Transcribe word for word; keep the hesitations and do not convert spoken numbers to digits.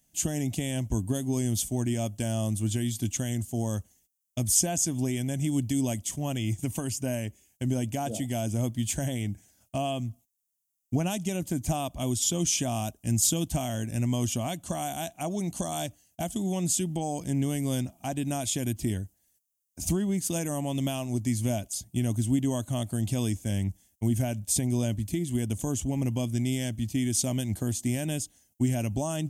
training camp or Greg Williams forty up downs, which I used to train for obsessively. And then he would do like twenty the first day and be like, got yeah. you guys. I hope you train. Um, when I'd get up to the top, I was so shot and so tired and emotional. I'd cry. I, I wouldn't cry. After we won the Super Bowl in New England, I did not shed a tear. Three weeks later, I'm on the mountain with these vets, you know, because we do our Conquering Kelly thing. And we've had single amputees. We had the first woman above the knee amputee to summit in Kirstie Ennis. We had a blind